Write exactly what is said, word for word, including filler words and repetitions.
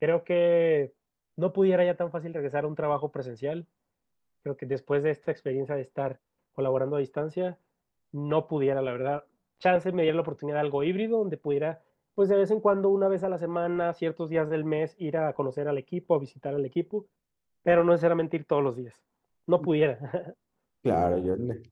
creo que no pudiera ya tan fácil regresar a un trabajo presencial. Creo que después de esta experiencia de estar colaborando a distancia, no pudiera, la verdad. Chance me diera la oportunidad de algo híbrido, donde pudiera, pues de vez en cuando, una vez a la semana, ciertos días del mes, ir a conocer al equipo, a visitar al equipo, pero no necesariamente ir todos los días. No pudiera. Claro, yo